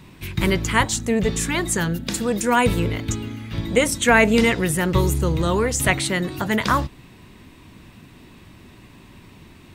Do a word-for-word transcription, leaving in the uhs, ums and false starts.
and attached through the transom to a drive unit. This drive unit resembles the lower section of an out